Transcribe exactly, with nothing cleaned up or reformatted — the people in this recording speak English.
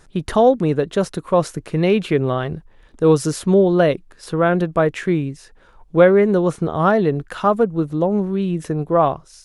He told me that just across the Canadian line there was a small lake surrounded by trees, wherein there was an island covered with long reeds and grass.